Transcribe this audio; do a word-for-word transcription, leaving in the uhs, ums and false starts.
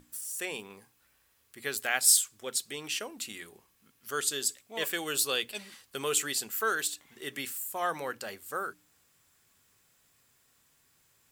thing because that's what's being shown to you. Versus well, if it was like and, the most recent first, it'd be far more diverse.